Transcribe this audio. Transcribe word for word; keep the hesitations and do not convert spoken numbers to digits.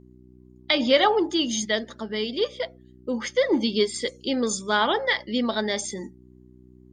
agraw n tigejda n teqbaylit ggten deg-s imeẓḍaren d imeɣnasen.